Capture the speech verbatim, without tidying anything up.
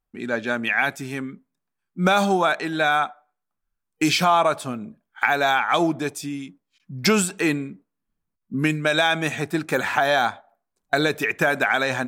إلى جامعاتهم ما هو إلا إشارة على عودة جزء من ملامح تلك الحياة التي اعتاد عليها